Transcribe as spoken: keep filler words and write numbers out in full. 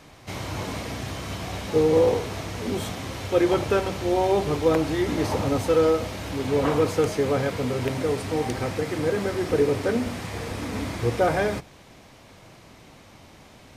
तो उस परिवर्तन को भगवान जी इस अनसर जो अनवर्सर सेवा है पंद्रह दिन का, उसको दिखाते हैं कि मेरे में भी परिवर्तन होता है।